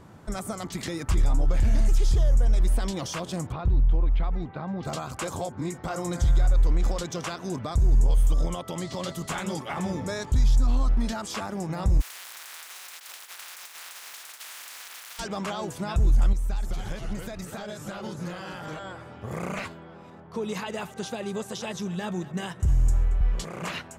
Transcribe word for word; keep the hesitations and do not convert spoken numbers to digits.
نزنم تیغه تیغمو به که شعر بنویسم یا شاجم پلو تو رو کبود دمو درخت خواب میپرونه جیگرتو میخوره جا جغور بغور استخوناتو میکنه تو تنور عمو به پیشنهاد میرم شرونمون قلبم رعوف نبود همین سر که حف میزدی سرت نبود نه کلی هدف داشت ولی واسش عجول نبود نه